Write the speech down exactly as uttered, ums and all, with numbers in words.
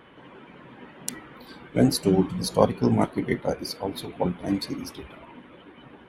When stored, historical market data is also called time series data.